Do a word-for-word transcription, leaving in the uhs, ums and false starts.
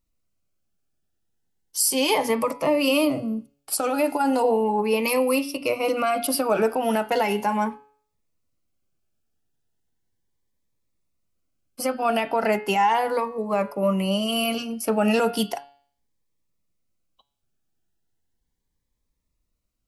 Sí, él se porta bien. Solo que cuando viene Whisky, que es el macho, se vuelve como una peladita más. Se pone a corretearlo, jugar con él, se pone loquita.